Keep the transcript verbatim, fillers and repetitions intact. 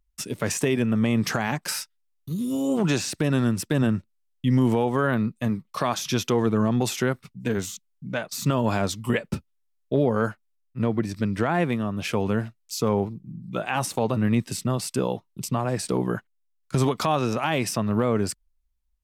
If I stayed in the main tracks, ooh, just spinning and spinning, you move over and, and cross just over the rumble strip, there's that snow has grip. Or nobody's been driving on the shoulder, so the asphalt underneath the snow still, it's not iced over. Because what causes ice on the road is